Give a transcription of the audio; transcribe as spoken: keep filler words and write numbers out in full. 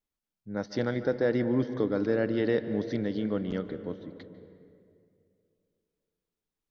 Nazionalitateari buruzko galderari ere muzin egingo nioke pozik.